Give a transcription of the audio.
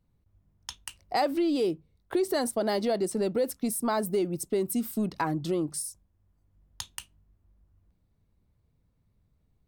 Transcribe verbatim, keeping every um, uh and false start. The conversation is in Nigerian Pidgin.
Every year, Christians for Nigeria dey celebrate Christmas Day with plenty food and drinks.